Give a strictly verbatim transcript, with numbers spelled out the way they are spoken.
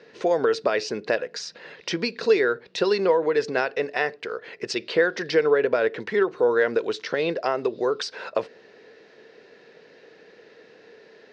Performers by synthetics. To be clear, Tilly Norwood is not an actor. It's a character generated by a computer program that was trained on the works of